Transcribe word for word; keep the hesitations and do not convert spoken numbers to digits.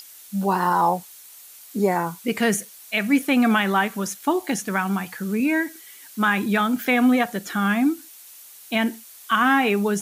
Wow. Yeah. Because everything in my life was focused around my career, my young family at the time. And I was